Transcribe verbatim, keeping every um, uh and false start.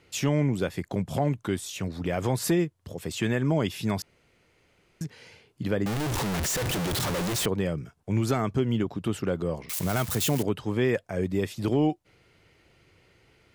nous a fait comprendre que si on voulait avancer professionnellement et financièrement, il valait mieux qu'on accepte de travailler sur Neom. On nous a un peu mis le couteau sous la gorge. On a l'impression de retrouver à E D F Hydro